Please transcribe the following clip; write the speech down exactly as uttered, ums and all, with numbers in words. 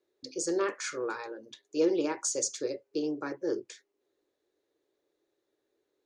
is a natural island, the only access to it being by boat.